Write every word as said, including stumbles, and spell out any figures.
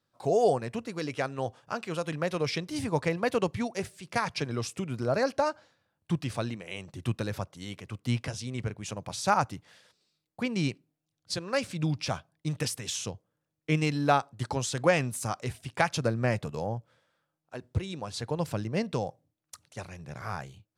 Cone, tutti quelli che hanno anche usato il metodo scientifico, che è il metodo più efficace nello studio della realtà, tutti i fallimenti, tutte le fatiche, tutti i casini per cui sono passati. Quindi, se non hai fiducia in te stesso e nella, di conseguenza, efficacia del metodo, al primo, al secondo fallimento ti arrenderai.